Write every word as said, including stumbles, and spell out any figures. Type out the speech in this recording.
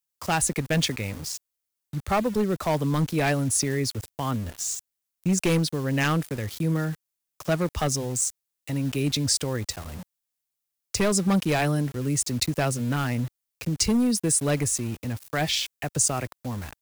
classic adventure games. You probably recall the Monkey Island series with fondness. These games were renowned for their humor, clever puzzles, and engaging storytelling. Tales of Monkey Island, released in two thousand nine, continues this legacy in a fresh, episodic format.